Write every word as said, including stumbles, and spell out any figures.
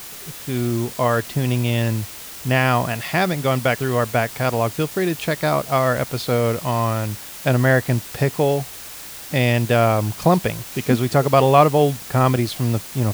who are tuning in now and haven't gone back through our back catalog, feel free to check out our episode on An American Pickle and um, Clumping, because we talk about a lot of old comedies from the you know